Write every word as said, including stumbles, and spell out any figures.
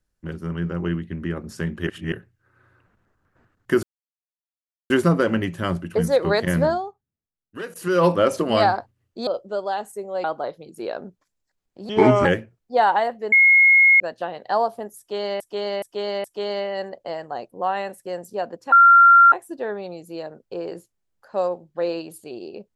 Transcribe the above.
That way we can be on the same page here. Because there's not that many towns between. Is it Spokane Ritzville? And... Ritzville, that's the one. Yeah, yeah. The Lasting Lake Wildlife Museum. Yeah. Okay. Yeah, I have been that giant elephant skin, skin, skin, skin, and like lion skins. Yeah, the taxidermy museum is crazy.